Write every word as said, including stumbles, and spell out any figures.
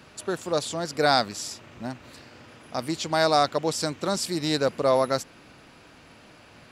As perfurações graves, né? A vítima ela acabou sendo transferida para o H